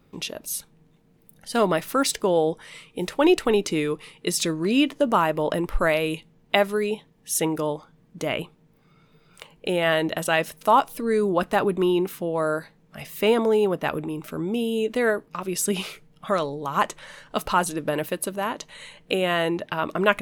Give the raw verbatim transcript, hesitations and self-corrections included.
relationships. So my first goal in twenty twenty-two is to read the Bible and pray every single day. And as I've thought through what that would mean for my family, what that would mean for me, there obviously are a lot of positive benefits of that. And um, I'm not going